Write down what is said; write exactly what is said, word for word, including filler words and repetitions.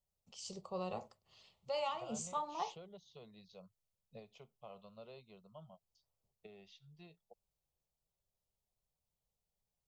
kişilik olarak. Ve yani Yani insanlar şöyle söyleyeceğim. Evet, çok pardon araya girdim ama e, şimdi